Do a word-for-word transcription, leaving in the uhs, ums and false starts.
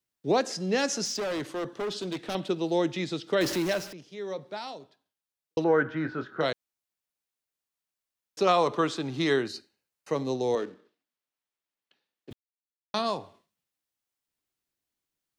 What's necessary for a person to come to the Lord Jesus Christ? He has to hear about the Lord Jesus Christ. That's how a person hears from the Lord. How?